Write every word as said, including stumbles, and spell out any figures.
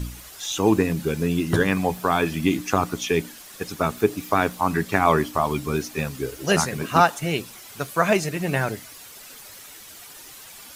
so damn good. And then you get your animal fries, you get your chocolate shake. It's about fifty-five hundred calories probably, but it's damn good. It's Listen, hot take. The fries at In-N-Out are